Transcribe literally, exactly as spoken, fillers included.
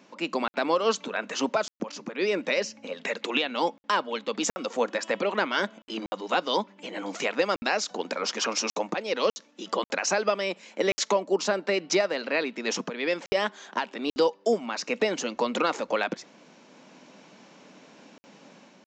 Kiko Matamoros, durante su paso por Supervivientes, el tertuliano ha vuelto pisando fuerte este programa y no ha dudado en anunciar demandas contra los que son sus compañeros, y contra Sálvame, el ex concursante ya del reality de Supervivencia ha tenido un más que tenso encontronazo con la presidencia.